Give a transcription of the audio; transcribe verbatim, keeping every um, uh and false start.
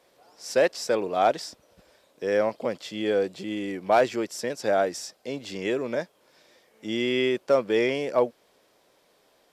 sete celulares, é uma quantia de mais de oitocentos reais em dinheiro, né? E também